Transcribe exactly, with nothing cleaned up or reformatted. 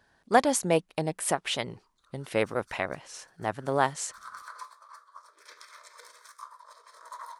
Let us make an exception in favor of Paris, nevertheless.